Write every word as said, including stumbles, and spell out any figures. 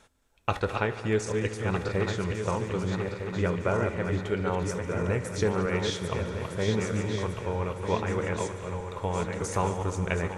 After five years of experimentation with SoundLogic, we are very happy to announce the next generation of the famous MIDI controller for iOS called the SoundPrism Electro.